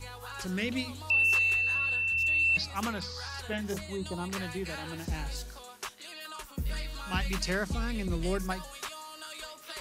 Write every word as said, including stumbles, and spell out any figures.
So maybe I'm going to spend this week, and I'm going to do that. I'm going to ask. Might be terrifying, and the Lord might